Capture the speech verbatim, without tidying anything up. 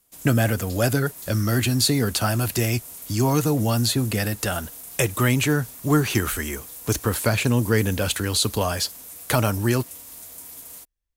No matter the weather, emergency, or time of day, you're the ones who get it done. At Grainger, we're here for you with professional-grade industrial supplies. Count on real...